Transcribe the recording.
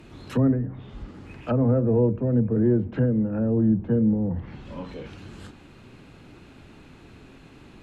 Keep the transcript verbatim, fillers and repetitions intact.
twenty. I don't have the whole twenty, but here's ten. I owe you ten more. Okay.